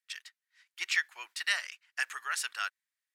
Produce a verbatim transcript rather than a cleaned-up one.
Get your quote today at Progressive dot com.